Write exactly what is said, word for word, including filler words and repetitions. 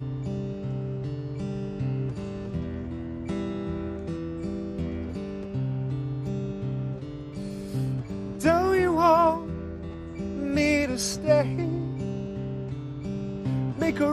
Don't you want me to stay? Make a